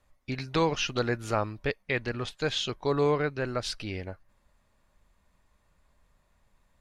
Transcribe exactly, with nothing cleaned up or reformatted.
Il dorso delle zampe è dello stesso colore della schiena.